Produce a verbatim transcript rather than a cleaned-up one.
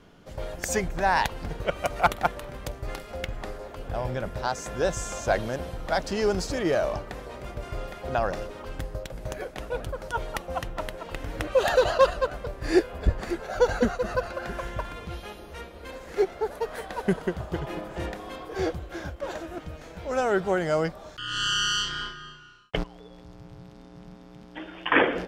Sink that. Now I'm gonna pass this segment back to you in the studio. Not really. We're not recording, are we?